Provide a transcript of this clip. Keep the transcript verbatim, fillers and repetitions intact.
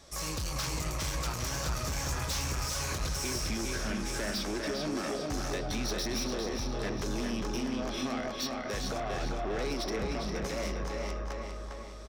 If you confess with your mouth that Jesus is Lord and believe in your heart that God raised him from the dead,